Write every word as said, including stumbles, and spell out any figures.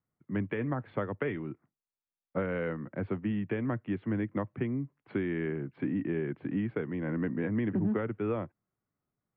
men Danmark sakker bagud. Øh, altså, vi i Danmark giver simpelthen ikke nok penge til, til, øh, til E S A, mener han, men han mener, vi mm-hmm. kunne gøre det bedre.